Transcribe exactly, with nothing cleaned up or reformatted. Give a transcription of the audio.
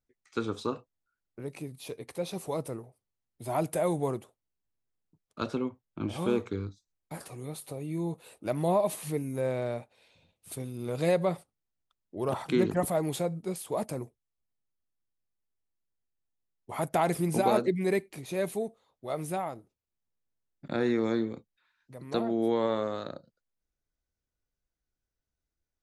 اكتشف صح؟ ريكي تش- اكتشف وقتله. زعلت قوي برضه. قتله انا مش اه، فاكر. قتله يا اسطى، ايوه لما وقف في ال- في الغابة، وراح احكي ريك لي. رفع المسدس وقتله. وحتى عارف مين زعل؟ وبعد. ابن ريك شافه وقام زعل. ايوه ايوه. طب جمعت. و